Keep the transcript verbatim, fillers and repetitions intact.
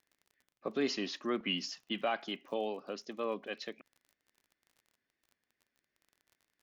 Publicis Groupe's Vivaki Pol has developed a technology